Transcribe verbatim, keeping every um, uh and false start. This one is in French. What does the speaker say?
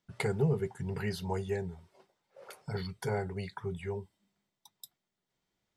Le canot avec une brise moyenne, ajouta Louis Clodion.